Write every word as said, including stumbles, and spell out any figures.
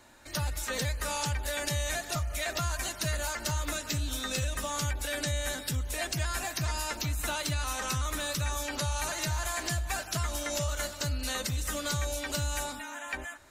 काटने धोखेबाज तेरा काम दिल बांटने झूठे प्यार का किस्सा यारा मैं गाऊंगा यारा ने बताऊं और तन्ने भी सुनाऊंगा।